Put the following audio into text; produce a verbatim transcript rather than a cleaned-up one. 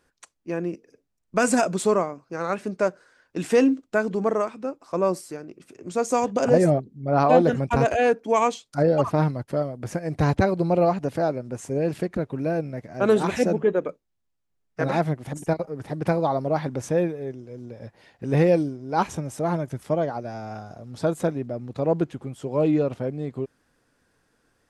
يعني بزهق بسرعة، يعني عارف انت، الفيلم تاخده مرة واحدة خلاص، يعني المسلسل اقعد بقى لسه ايوه، ما انا هقول لك، ثمان ما انت هت... حلقات وعشر. ايوه فاهمك فاهمك، بس انت هتاخده مره واحده فعلا، بس هي الفكره كلها انك انا مش بحبه الاحسن. كده بقى، يعني انا بحب. عارف انك بتحب تاخد بتحب تاخده على مراحل، بس هي ال- ال- اللي هي الاحسن الصراحه انك تتفرج على مسلسل يبقى مترابط، يكون صغير فاهمني، يكون